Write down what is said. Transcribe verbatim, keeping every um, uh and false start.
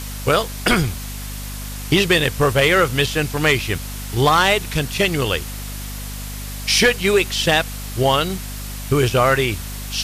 Well, he's been a purveyor of misinformation, lied continually. Should you accept one who has already